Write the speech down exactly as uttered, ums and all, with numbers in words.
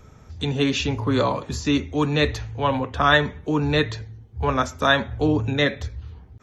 in Haitian Creole. You say honnête one more time, honnête one last time, honnête.